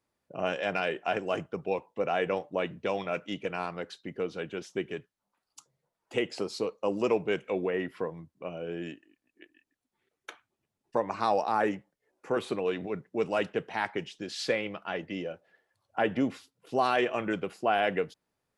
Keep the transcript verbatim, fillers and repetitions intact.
Uh, and I, I like the book, but I don't like donut economics because I just think it takes us a, a little bit away from uh, from how I personally would, would like to package this same idea. I do fly under the flag of